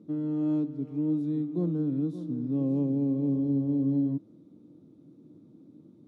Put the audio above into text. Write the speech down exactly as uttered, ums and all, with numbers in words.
روزی گل سزا